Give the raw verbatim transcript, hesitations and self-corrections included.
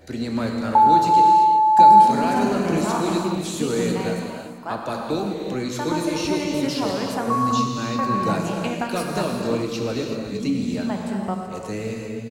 принимают наркотики. Как правило, происходит все это, а потом происходит еще хуже. Он начинает лгать. Когда он говорит человеку, это не я, это